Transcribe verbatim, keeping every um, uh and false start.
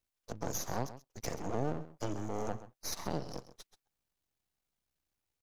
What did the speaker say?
the basalt became more and more silent.